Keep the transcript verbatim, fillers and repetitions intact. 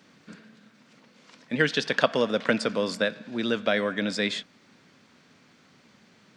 And here's just a couple of the principles that we live by organization.